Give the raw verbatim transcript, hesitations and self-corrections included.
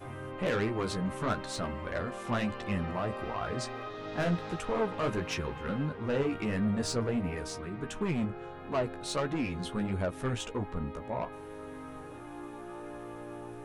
Harry was in front somewhere, flanked in likewise, and the twelve other children lay in miscellaneously between, like sardines when you have first opened the bottle.